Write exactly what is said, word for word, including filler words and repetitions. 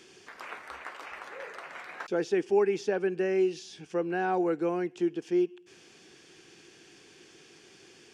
So I say forty-seven days from now, we're going to defeat